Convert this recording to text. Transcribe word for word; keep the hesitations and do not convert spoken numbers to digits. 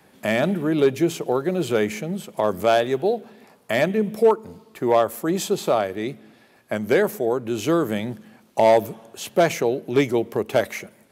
And religious organizations are valuable and important to our free society and therefore deserving of special legal protection.